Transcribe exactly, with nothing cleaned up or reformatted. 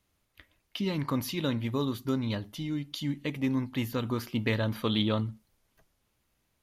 Kiajn konsilojn vi volus doni al tiuj, kiuj ekde nun prizorgos Liberan Folion?